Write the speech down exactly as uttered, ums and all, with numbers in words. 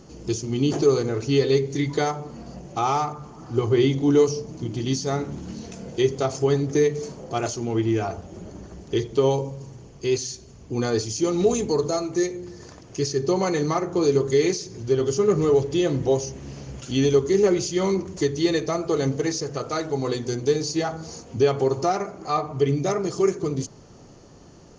de suministro de energía eléctrica a los vehículos que utilizan esta fuente para su movilidad. Esto es una decisión muy importante que se toma en el marco de lo que es, de lo que son los nuevos tiempos y de lo que es la visión que tiene tanto la empresa estatal como la Intendencia de aportar a brindar mejores condiciones